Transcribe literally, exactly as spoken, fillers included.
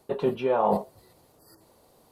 to gel.